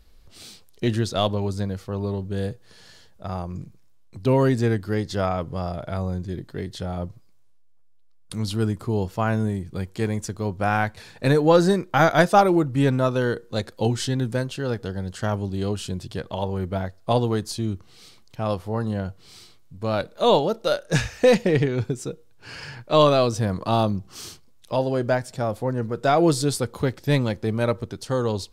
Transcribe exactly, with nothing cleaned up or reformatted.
Idris Elba was in it for a little bit. Um, Dory did a great job. Uh, Ellen did a great job. It was really cool. Finally, like getting to go back. And it wasn't, I, I thought it would be another like ocean adventure. Like they're going to travel the ocean to get all the way back, all the way to California. But, oh, what the, hey, was a, oh, that was him. Um, all the way back to California. But that was just a quick thing. Like they met up with the turtles